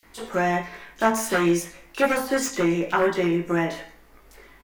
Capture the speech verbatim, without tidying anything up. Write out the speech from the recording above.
to prayer that says, "Give us this day our daily bread."